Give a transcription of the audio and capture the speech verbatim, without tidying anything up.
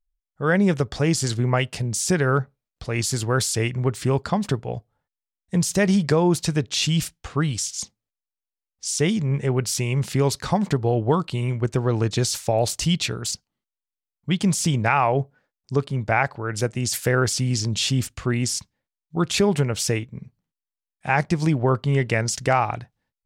or any of the places we might consider places where Satan would feel comfortable. Instead, he goes to the chief priests. Satan, it would seem, feels comfortable working with the religious false teachers. We can see now, looking backwards, that these Pharisees and chief priests were children of Satan, actively working against God,